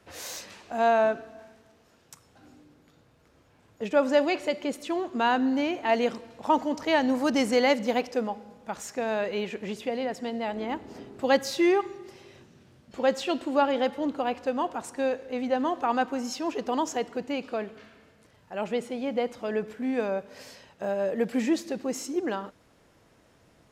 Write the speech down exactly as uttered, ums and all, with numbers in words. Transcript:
Euh, je dois vous avouer que cette question m'a amenée à aller rencontrer à nouveau des élèves directement, parce que, et j'y suis allée la semaine dernière, pour être sûre, pour être sûre de pouvoir y répondre correctement, parce que, évidemment, par ma position, j'ai tendance à être côté école. Alors, je vais essayer d'être le plus, euh, euh, le plus juste possible.